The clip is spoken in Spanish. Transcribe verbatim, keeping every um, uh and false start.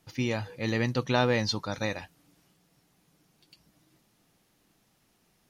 El evento clave en su carrera.